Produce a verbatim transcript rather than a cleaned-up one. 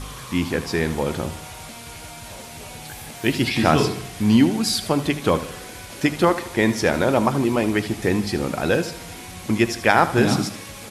die ich erzählen wollte. Richtig krass. News von TikTok. TikTok kennst du ja, ne? Da machen die immer irgendwelche Tänzchen und alles. Und jetzt gab es, ja. es